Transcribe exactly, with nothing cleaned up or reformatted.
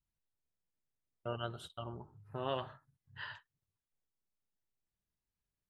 رونالدو ستارما اه.